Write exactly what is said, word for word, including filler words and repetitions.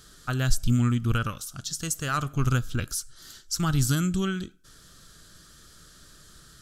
calea stimulului dureros. Acesta este arcul reflex. Smarizându-l,